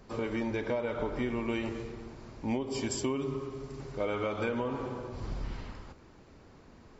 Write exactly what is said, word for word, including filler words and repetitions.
Pe vindecarea copilului mut și surd care avea demon,